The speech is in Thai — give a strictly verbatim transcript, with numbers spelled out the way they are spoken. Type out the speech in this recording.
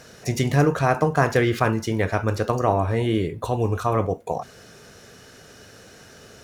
จริง ๆ ถ้าลูกค้าต้องการจะ refund จริง ๆ เนี่ยครับ มันจะต้องรอให้ข้อมูลมันเข้าระบบก่อน